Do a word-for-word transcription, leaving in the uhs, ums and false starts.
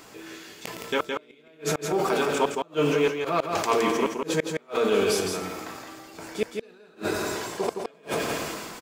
제가 에이아이에서 가장 좋아하는 점 중에 하나가 바로 이 프로세싱하는 점이었습니다.